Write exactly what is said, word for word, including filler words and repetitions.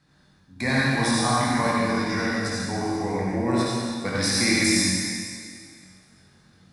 Ghent was occupied by the Germans in both world wars, but escaped sea.